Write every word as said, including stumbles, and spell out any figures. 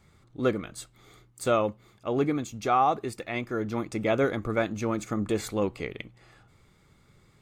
Ligaments. So a ligament's job is to anchor a joint together and prevent joints from dislocating.